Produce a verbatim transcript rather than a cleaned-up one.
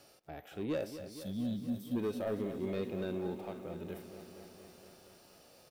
Actually, yes. You, you do this argument you make, and then we'll talk about the difference.